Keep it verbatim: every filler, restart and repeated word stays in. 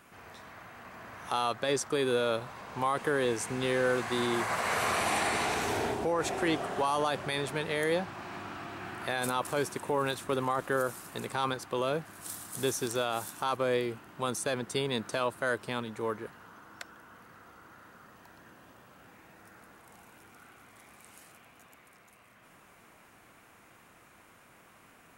Uh, basically the marker is near the Forest Creek Wildlife Management Area, and I'll post the coordinates for the marker in the comments below. This is uh, Highway one seventeen in Telfair County, Georgia.